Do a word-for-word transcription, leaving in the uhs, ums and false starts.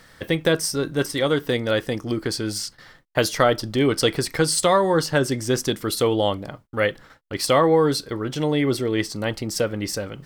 I think that's the, that's the other thing that I think Lucas is, has tried to do. It's like, because because Star Wars has existed for so long now, right? Like Star Wars originally was released in nineteen seventy-seven.